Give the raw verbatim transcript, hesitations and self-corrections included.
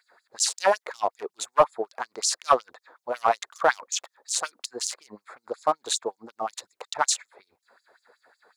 The stone carpet was ruffled and discoloured where I had crouched, soaked to the skin from the thunderstorm the night of the catastrophe.